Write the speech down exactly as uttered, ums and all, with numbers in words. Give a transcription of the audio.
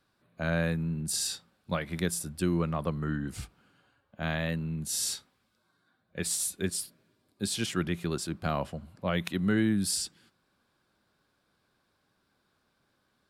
and like it gets to do another move, and it's it's it's just ridiculously powerful. Like it moves